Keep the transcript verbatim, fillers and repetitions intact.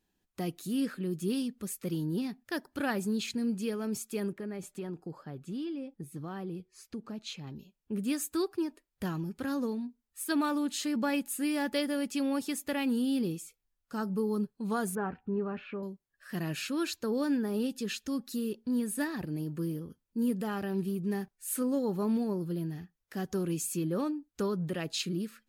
Таких людей по старине, как праздничным делом стенка на стенку ходили, звали стукачами. Где стукнет, там и пролом. Самолучшие бойцы от этого Тимохи сторонились, как бы он в азарт не вошел. Хорошо, что он на эти штуки незарный был. Недаром, видно, слово молвлено: который силен, тот драчлив